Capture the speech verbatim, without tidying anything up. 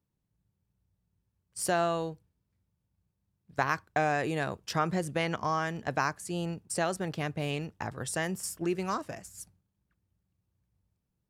So, vac, uh, you know, Trump has been on a vaccine salesman campaign ever since leaving office.